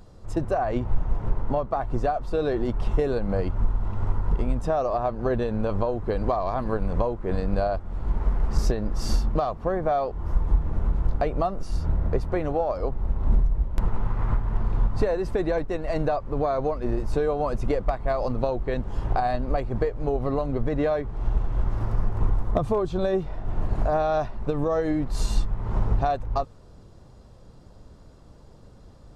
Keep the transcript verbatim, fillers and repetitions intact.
Today, my back is absolutely killing me. You can tell that I haven't ridden the Vulcan, well, I haven't ridden the Vulcan in uh, since, well, probably about eight months. It's been a while. So yeah, this video didn't end up the way I wanted it to. I wanted to get back out on the Vulcan and make a bit more of a longer video. Unfortunately, uh, the roads had other